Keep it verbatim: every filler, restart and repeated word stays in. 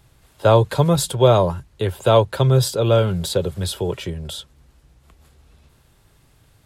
"Thou comest well, if thou comest alone," said of misfortunes.